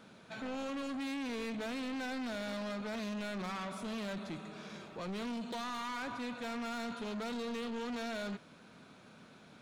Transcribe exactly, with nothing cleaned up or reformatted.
تحول به بيننا وبين معصيتك، ومن طاعتك ما تبلغنا